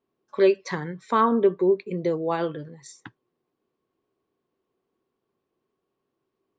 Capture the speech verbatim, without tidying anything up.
Creighton found the book in the wilderness.